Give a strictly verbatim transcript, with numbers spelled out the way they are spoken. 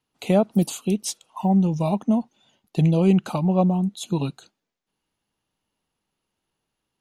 kehrt mit Fritz Arno Wagner, dem neuen Kameramann, zurück.